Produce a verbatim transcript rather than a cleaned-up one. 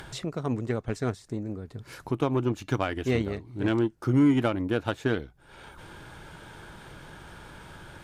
심각한 문제가 발생할 수도 있는 거죠. 그것도 한번 좀 지켜봐야겠습니다. 예, 예, 왜냐하면 예. 금융위기라는 게 사실